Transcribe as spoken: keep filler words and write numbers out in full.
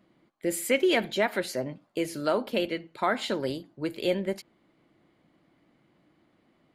The city of Jefferson is located partially within the town.